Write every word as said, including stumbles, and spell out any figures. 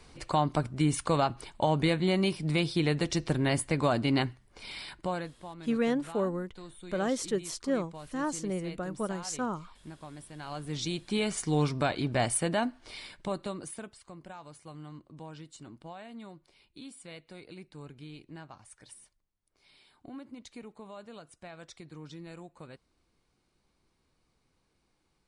kompakt diskova, objavljenih dve hiljade četrnaeste. godine. He ran forward, but I stood still, fascinated by what I saw. Na kome se nalaze žitije, služba i beseda, potom srpskom pravoslavnom božićnom pojanju i svetoj liturgiji na Vaskrs. Umetnički rukovodilac pevačke družine Rukove